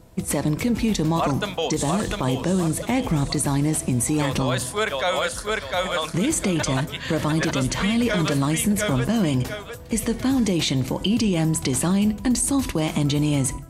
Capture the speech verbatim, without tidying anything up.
seven computer model developed by Boeing's aircraft designers in Seattle. This data, provided entirely under license from Boeing, is the foundation for E D M's design and software engineers